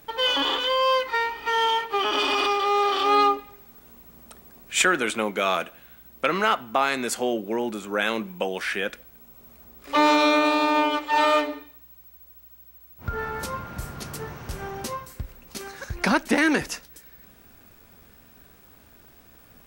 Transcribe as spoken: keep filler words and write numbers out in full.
Sure, there's no God, but I'm not buying this whole world is round bullshit. God damn it!